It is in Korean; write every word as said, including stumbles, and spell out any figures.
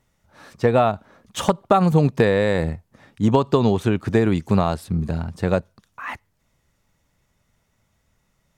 제가 첫 방송 때 입었던 옷을 그대로 입고 나왔습니다. 제가